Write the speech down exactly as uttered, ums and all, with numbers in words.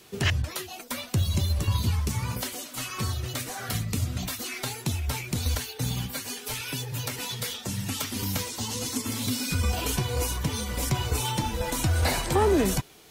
Mommy,